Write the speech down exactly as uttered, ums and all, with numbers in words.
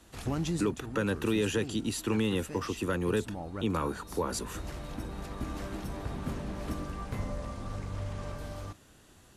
lub penetruje rzeki i strumienie w poszukiwaniu ryb i małych płazów.